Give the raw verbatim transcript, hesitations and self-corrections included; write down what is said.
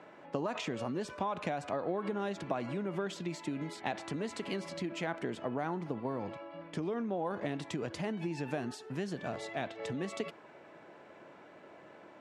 The lectures on this podcast are organized by university students at Thomistic Institute chapters around the world. To learn more and to attend these events, visit us at Thomistic